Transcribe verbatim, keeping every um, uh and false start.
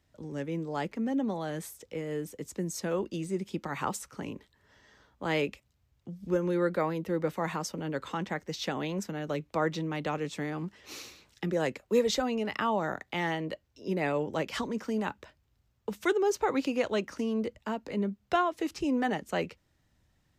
living like a minimalist is it's been so easy to keep our house clean. Like when we were going through, before our house went under contract, the showings, when I'd like barge in my daughter's room and be like, we have a showing in an hour and, you know, like help me clean up. For the most part, we could get like cleaned up in about fifteen minutes. Like